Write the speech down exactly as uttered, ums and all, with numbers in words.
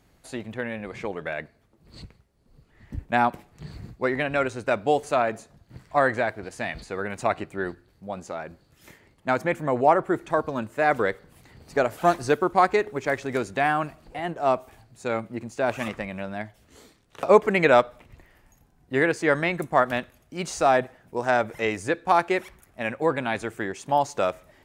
so you can turn it into a shoulder bag. Now, what you're going to notice is that both sides are exactly the same. So we're going to talk you through one side. Now, it's made from a waterproof tarpaulin fabric. It's got a front zipper pocket, which actually goes down and up, so you can stash anything in there. Opening it up, you're going to see our main compartment. Each side will have a zip pocket and an organizer for your small stuff.